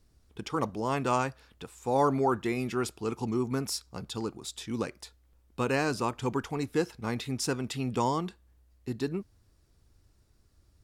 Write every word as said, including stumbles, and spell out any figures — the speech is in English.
to turn a blind eye to far more dangerous political movements until it was too late. But as October twenty-fifth, nineteen seventeen dawned, it didn't.